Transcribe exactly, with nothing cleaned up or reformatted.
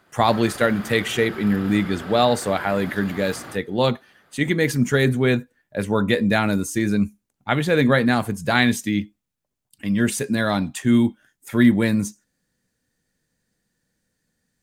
probably starting to take shape in your league as well. So I highly encourage you guys to take a look so you can make some trades with as we're getting down to the season. Obviously, I think right now, if it's Dynasty and you're sitting there on two, three wins,